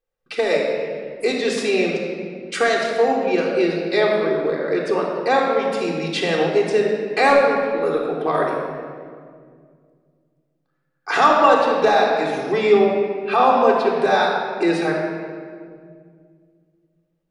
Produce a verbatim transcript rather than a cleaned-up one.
Okay, it just seems transphobia is everywhere. It's on every T V channel. It's in every political party. How much of that is real? How much of that is